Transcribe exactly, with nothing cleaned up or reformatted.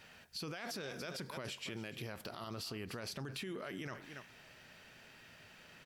So that's a that's a question that you have to honestly address. Number two, uh, you know,